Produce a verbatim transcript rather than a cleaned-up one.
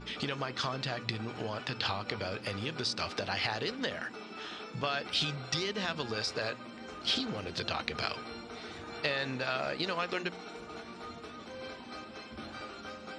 You know, my contact didn't want to talk about any of the stuff that I had in there, but he did have a list that he wanted to talk about. And, uh, you know, I learned to